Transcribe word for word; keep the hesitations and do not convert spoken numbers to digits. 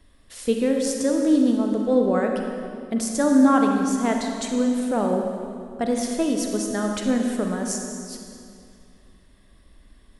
Figure still leaning on the bulwark and still nodding his head to and fro, but his face was now turned from us